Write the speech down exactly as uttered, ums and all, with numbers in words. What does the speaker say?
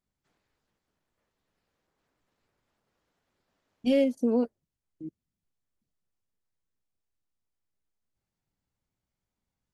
えー、すごい。